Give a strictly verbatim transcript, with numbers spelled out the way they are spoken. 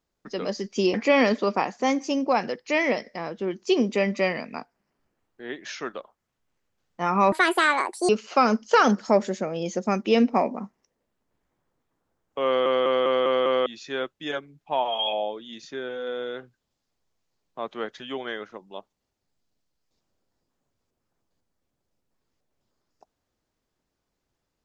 这个是体验真人说法三清观的真人，然后就是竞争真人嘛。诶，是的。然后放下了。放藏炮是什么意思？放鞭炮吧。呃，一些鞭炮，一些啊，对，这用那个什么了。